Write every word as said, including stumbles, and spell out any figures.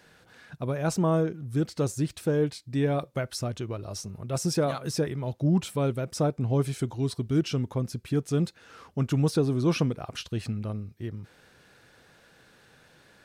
Aber erstmal wird das Sichtfeld der Webseite überlassen. Und das ist ja, ja. ist ja eben auch gut, weil Webseiten häufig für größere Bildschirme konzipiert sind. Und du musst ja sowieso schon mit Abstrichen dann eben